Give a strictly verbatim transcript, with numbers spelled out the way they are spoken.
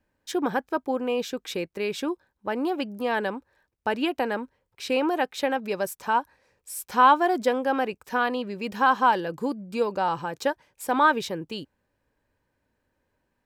महत्त्वपूर्णेषु क्षेत्रेषु वन्यविज्ञानं, पर्यटनं, क्षेमरक्षणव्यवस्था, स्थावरजङ्गमरिक्थानि, विविधाः लघूद्योगाः च समाविशन्ति।